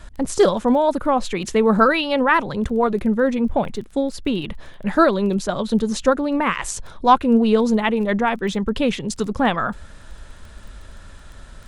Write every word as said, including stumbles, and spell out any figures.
And still, from all the cross streets, they were hurrying and rattling toward the converging point at full speed, and hurling themselves into the struggling mass, locking wheels and adding their drivers' imprecations to the clamor.